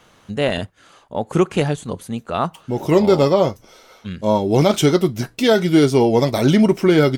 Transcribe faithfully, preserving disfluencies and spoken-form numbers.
근데 어, 그렇게 할 수는 없으니까. 뭐 그런데다가 어, 음. 어, 워낙 저희가 또 늦게 하기도 해서 워낙 날림으로 플레이하기도